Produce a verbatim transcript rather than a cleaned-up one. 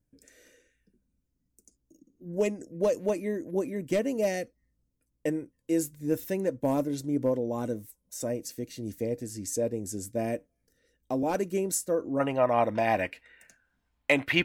When what what you're what you're getting at, and is the thing that bothers me about a lot of science fiction-y fantasy settings, is that a lot of games start running on automatic, and people